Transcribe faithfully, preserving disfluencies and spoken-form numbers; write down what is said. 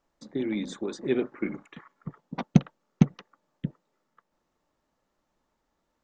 theories was ever proved.